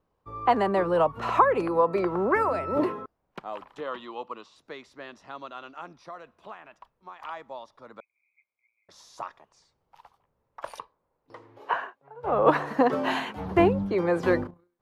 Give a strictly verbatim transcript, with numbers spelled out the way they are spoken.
And then their little party will be ruined. How dare you open a spaceman's helmet on an uncharted planet? My eyeballs could have been sockets. Oh, thank you, Mister